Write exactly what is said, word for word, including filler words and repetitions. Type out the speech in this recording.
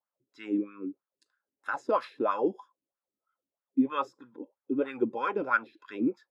dem Wasserschlauch übers Gebo- über den Gebäuderand springt